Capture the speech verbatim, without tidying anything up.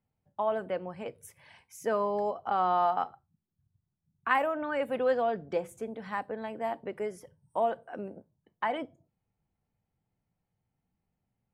all of them were hits. So uh, I don't know if it was all destined to happen like that, because all um, I did.